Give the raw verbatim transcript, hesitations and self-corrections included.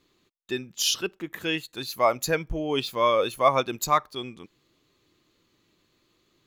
den Schritt gekriegt, ich war im Tempo, ich war, ich war halt im Takt und